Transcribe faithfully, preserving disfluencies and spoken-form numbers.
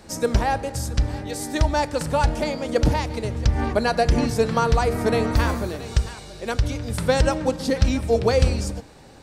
It's them habits. You're still mad because God came and you're packing it. But now that he's in my life, it ain't happening. And I'm getting fed up with your evil ways.